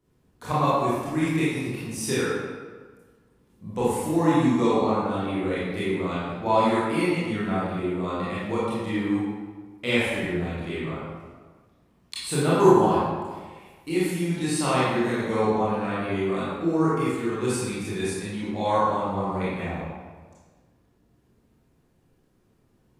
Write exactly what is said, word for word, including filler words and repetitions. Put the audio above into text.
come up with three things to consider before you go on a ninety day run, while you're in your ninety day run, and what to do after your ninety day run. So number one, if you decide you're going to go on a ninety day run, or if you're listening to this and you are on one right now,